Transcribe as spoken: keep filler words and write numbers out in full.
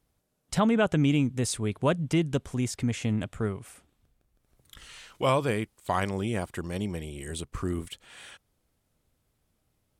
Tell me about the meeting this week. What did the police commission approve? Well, they finally, after many, many years, approved